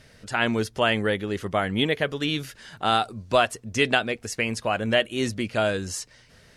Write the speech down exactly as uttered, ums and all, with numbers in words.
Time was playing regularly for Bayern Munich, I believe, uh, but did not make the Spain squad, and that is because